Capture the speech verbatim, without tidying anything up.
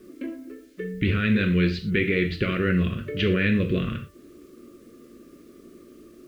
Behind them was Big Abe's daughter-in-law, Joanne LeBlanc.